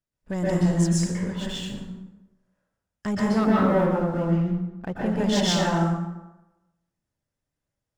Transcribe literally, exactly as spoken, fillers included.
Brandon answered the question. I do not know about going. I think I shall.